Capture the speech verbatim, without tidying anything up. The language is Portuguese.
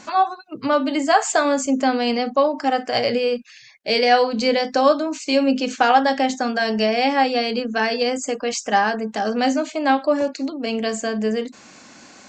Uma mobilização assim também, né? Pô, o cara tá, ele, ele é o diretor de um filme que fala da questão da guerra e aí ele vai e é sequestrado e tal. Mas no final correu tudo bem, graças a Deus. Ele